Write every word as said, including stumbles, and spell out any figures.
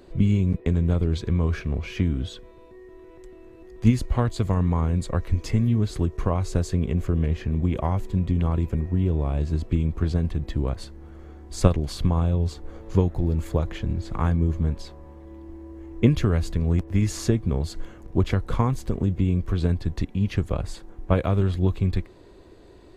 being in another's emotional shoes. These parts of our minds are continuously processing information we often do not even realize is being presented to us. Subtle smiles, vocal inflections, eye movements. Interestingly, these signals, which are constantly being presented to each of us by others looking to